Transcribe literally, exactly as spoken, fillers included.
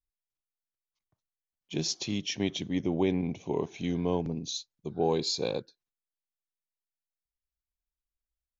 "Just teach me to be the wind for a few moments," the boy said.